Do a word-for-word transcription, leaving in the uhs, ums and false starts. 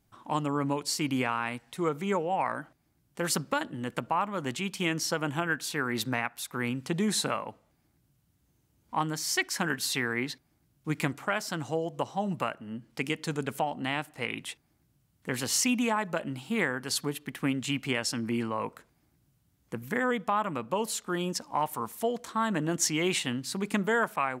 on the remote C D I to a V O R, there's a button at the bottom of the G T N seven hundred series map screen to do so. On the six hundred series, we can press and hold the Home button to get to the default nav page. There's a C D I button here to switch between G P S and V LOC. The very bottom of both screens offer full-time enunciation so we can verify